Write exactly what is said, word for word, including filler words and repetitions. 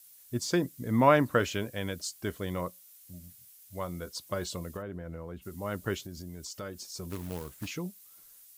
It seemed, in my impression, and it's definitely not one that's based on a great amount of knowledge, but my impression is in the States it's a little more official.